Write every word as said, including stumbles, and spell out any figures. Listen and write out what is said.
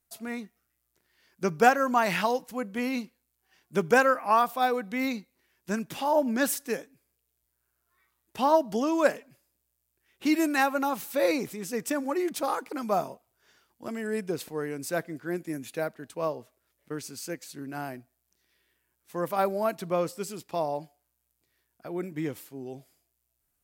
me, the better my health would be, the better off I would be, then Paul missed it. Paul blew it. He didn't have enough faith. You say, Tim, what are you talking about? Let me read this for you in Second Corinthians chapter twelve, verses six through nine. For if I want to boast, this is Paul, I wouldn't be a fool.